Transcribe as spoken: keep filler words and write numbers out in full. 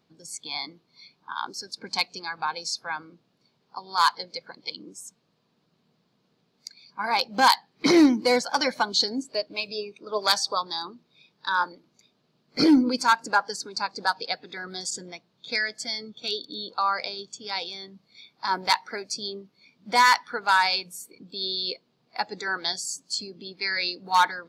of the skin. Um, so it's protecting our bodies from a lot of different things. All right, but there's other functions that may be a little less well known. Um, we talked about this when we talked about the epidermis and the keratin, K E R A T I N, um, that protein. That provides the epidermis to be very water